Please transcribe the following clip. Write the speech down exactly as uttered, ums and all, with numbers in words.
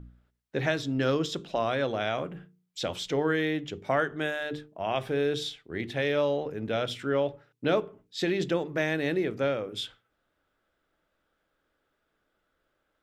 that has no supply allowed? Self-storage, apartment, office, retail, industrial. Nope, cities don't ban any of those.